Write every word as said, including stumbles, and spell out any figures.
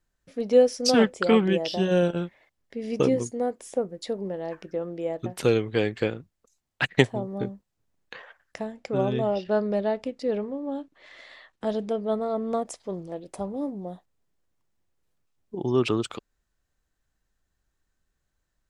Videosunu at Çok ya bir komik ara. ya. Bir Tamam. videosunu atsana. Çok merak ediyorum bir ara. Atarım kanka. Tamam. Kanki Ay. valla ben merak ediyorum ama arada bana anlat bunları, tamam mı? Olur olur.